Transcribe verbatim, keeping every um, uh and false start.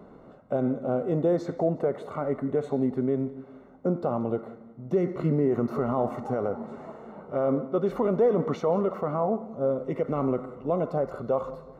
En uh, in deze context ga ik u desalniettemin een tamelijk deprimerend verhaal vertellen. Um, dat is voor een deel een persoonlijk verhaal. Uh, ik heb namelijk lange tijd gedacht